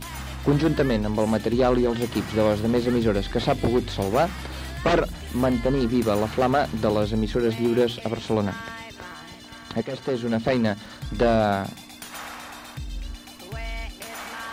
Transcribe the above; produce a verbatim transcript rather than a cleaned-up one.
conjuntament amb el material i els equips de les demés emissores que s'ha pogut salvar, per mantenir viva la flama de les emissores lliures a Barcelona. Aquesta és una feina de